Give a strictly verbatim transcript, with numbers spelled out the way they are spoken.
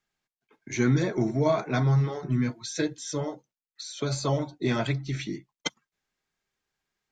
Je mets aux voix l'amendement numéro sept cent soixante et un rectifié.